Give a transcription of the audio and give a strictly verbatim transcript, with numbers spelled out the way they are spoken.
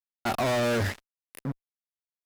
are